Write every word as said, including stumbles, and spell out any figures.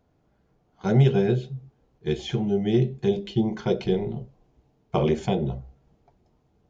Ramírez est surnommé Elkin Kraken par les fans.